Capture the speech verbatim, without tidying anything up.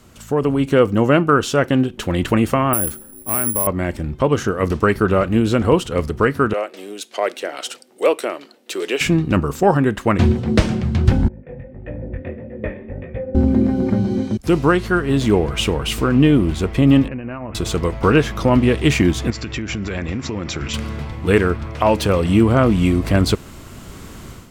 For the week of November second, twenty twenty-five, I'm Bob Mackin, publisher of The Breaker dot news and host of The Breaker dot news podcast. Welcome to edition number four hundred twenty. The Breaker is your source for news, opinion, and analysis about British Columbia issues, institutions, and influencers. Later, I'll tell you how you can support